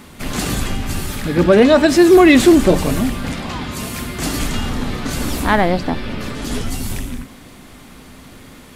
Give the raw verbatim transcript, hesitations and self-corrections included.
Lo que podrían hacerse es morirse un poco, ¿no? Ahora ya está.